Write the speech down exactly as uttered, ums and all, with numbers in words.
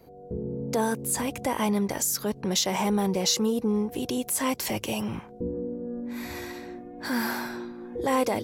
Dort zeigte einem das rhythmische Hämmern der Schmieden, wie die Zeit verging. Leider